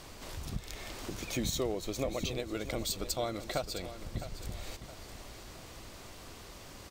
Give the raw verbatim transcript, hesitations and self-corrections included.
with the two saws. There's not much in it when it comes to the time of cutting.